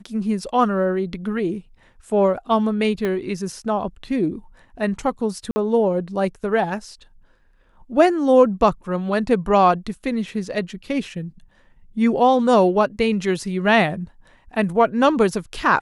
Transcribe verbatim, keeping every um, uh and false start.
his honorary degree, for alma mater is a snob too, and truckles to a lord like the rest. When Lord Buckram went abroad to finish his education, you all know what dangers he ran, and what numbers of caps